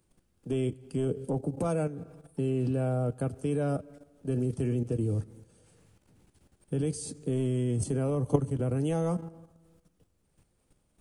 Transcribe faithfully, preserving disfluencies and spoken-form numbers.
de que ocuparan eh, la cartera del Ministerio del Interior. El ex eh, senador Jorge Larrañaga,